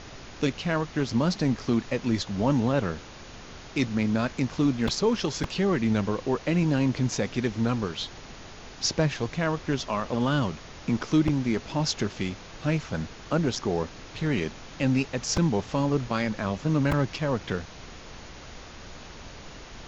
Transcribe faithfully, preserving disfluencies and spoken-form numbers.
The characters must include at least one letter. It may not include your social security number or any nine consecutive numbers. Special characters are allowed, including the apostrophe, hyphen, underscore, period, and the at symbol followed by an alphanumeric character.